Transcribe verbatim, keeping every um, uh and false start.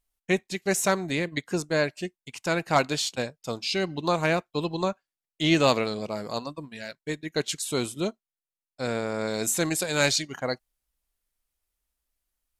Patrick ve Sam diye bir kız bir erkek iki tane kardeşle tanışıyor ve bunlar hayat dolu buna iyi davranıyorlar abi, anladın mı yani? Patrick açık sözlü, eee Sam ise enerjik bir karakter.